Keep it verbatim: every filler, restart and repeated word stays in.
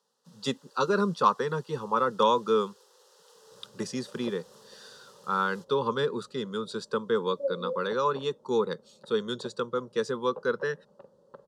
जित अगर हम चाहते हैं ना कि हमारा डॉग डिसीज फ्री रहे, एंड तो हमें उसके इम्यून सिस्टम पे वर्क करना पड़ेगा, और ये कोर है। सो इम्यून सिस्टम पे हम कैसे वर्क करते हैं?